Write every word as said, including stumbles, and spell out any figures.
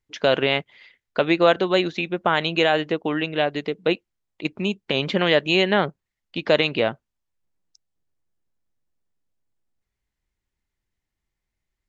कर रहे हैं। कभी कभार तो भाई उसी पे पानी गिरा देते, कोल्ड ड्रिंक गिरा देते भाई। इतनी टेंशन हो जाती है ना कि करें क्या।